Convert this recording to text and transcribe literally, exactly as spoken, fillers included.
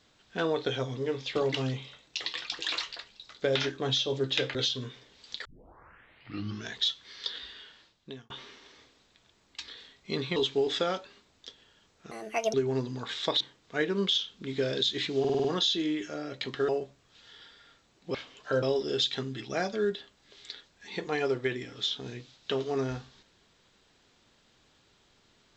And what the hell, I'm going to throw my badger, my silver tip with some in the mix. Now, in here is wool fat. Uh, probably one of the more fussy items. You guys, if you want to see uh, compare what how this can be lathered, hit my other videos. I don't want to